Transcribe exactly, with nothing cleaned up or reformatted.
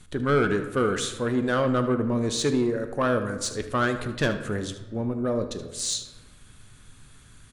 demurred at first, for he now numbered among his city acquirements a fine contempt for his woman relatives.